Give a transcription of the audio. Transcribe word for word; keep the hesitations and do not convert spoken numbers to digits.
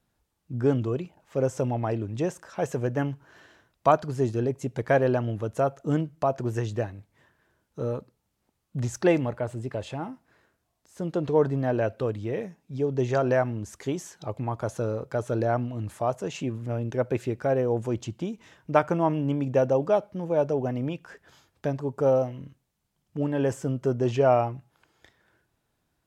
gânduri, fără să mă mai lungesc, hai să vedem patruzeci de lecții pe care le-am învățat în patruzeci de ani. Uh, disclaimer, ca să zic așa, sunt într-o ordine aleatorie, eu deja le-am scris, acum ca să, ca să le am în față și voi intra pe fiecare, o voi citi. Dacă nu am nimic de adăugat, nu voi adăuga nimic, pentru că unele sunt deja